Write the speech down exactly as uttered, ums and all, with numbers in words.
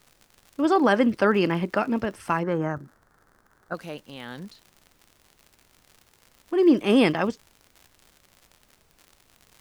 It was eleven thirty and I had gotten up at five a m Okay, and? What do you mean, and? I was...